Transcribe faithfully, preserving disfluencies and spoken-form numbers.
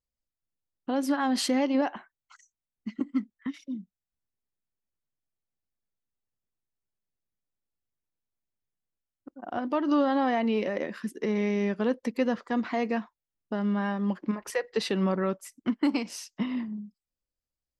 خلاص بقى مشيها لي بقى. آه، برضو انا يعني آه، خس- آه، غلطت كده في كام حاجة، فما ما ما كسبتش المرة دي. ماشي.